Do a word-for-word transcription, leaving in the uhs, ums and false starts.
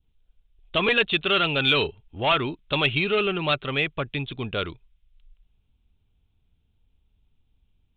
తమిళ చిత్రరంగంలో వారు తమ హీరోలను మాత్రమే పట్టించుకుంటారు.